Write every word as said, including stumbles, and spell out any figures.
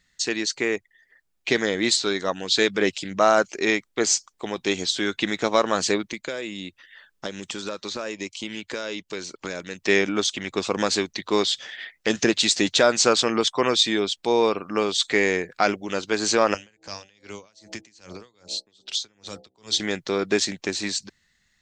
series que, que me he visto, digamos, eh, Breaking Bad, eh, pues como te dije, estudio química farmacéutica y hay muchos datos ahí de química y pues realmente los químicos farmacéuticos, entre chiste y chanza, son los conocidos por los que algunas veces se van al mercado negro a sintetizar drogas. Nosotros tenemos alto conocimiento de síntesis